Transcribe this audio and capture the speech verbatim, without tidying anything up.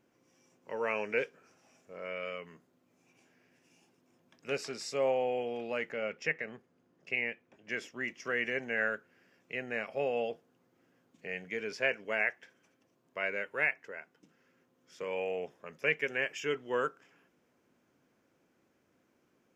around it. Um, this is so like a chicken can't just reach right in there in that hole and get his head whacked by that rat trap. So I'm thinking that should work.